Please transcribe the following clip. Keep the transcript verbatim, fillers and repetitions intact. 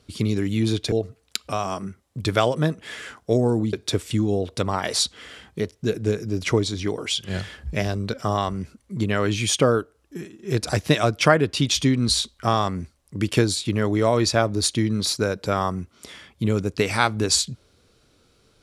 We can either use it to um, development or we to fuel demise. It the the, the choice is yours. Yeah. And um, you know, as you start, it's I think I try to teach students um, because you know we always have the students that um, you know that they have this